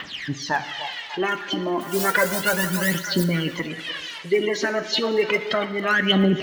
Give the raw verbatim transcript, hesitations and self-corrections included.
Chissà, l'attimo di una caduta da diversi metri, dell'esalazione che toglie l'aria nei